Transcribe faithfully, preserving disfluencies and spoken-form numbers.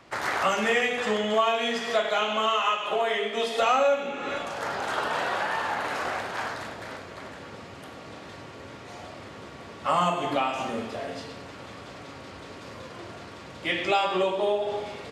અને ચુમ્માલીસ ટકામાં આખો હિન્દુસ્તાન આ વિકાસને ઊંચાઈ છે. કેટલાક લોકો